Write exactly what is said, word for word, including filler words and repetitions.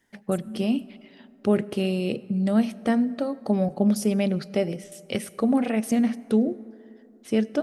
¿Por qué? Porque no es tanto como cómo se llamen ustedes, es cómo reaccionas tú, ¿cierto?